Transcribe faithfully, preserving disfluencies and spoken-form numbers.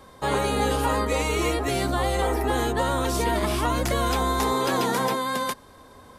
يا حبيبي غيرك ما بعشق حدا.